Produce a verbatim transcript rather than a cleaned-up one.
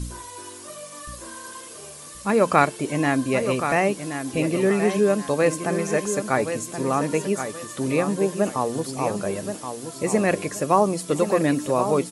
Ajokartti enämpiä ei päi, henkilöllisyyden tovestamiseksi kaikissa tilanteissa tulien vuoden alus alkaen. Esimerkiksi valmistodokumentua voit